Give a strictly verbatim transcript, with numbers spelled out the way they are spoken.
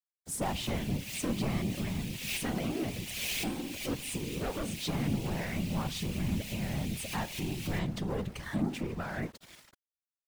Session, so Jen ran some errands, and let's see, what was Jen wearing while she ran errands at the Brentwood Country Mart?